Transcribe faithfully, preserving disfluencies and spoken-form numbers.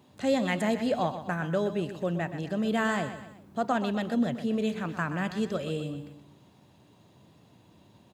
ถ้าอย่างนั้นจะให้พี่ออกตามโดบีคนแบบนี้ก็ไม่ได้เพราะตอนนี้มันก็เหมือนพี่ไม่ได้ทำตามหน้าที่ตัวเอง